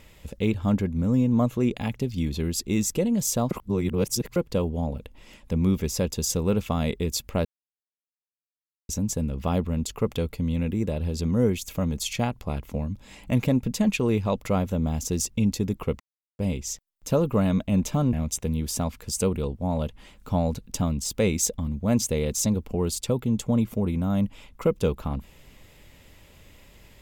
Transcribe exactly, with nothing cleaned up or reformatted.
eight hundred million monthly active users is getting a self-crypto wallet. The move is set to solidify its presence in the vibrant crypto community that has emerged from its chat platform and can potentially help drive the masses into the crypto space. Telegram and Ton announced the new self-custodial wallet called Ton Space on Wednesday at Singapore's Token twenty forty-nine CryptoConf.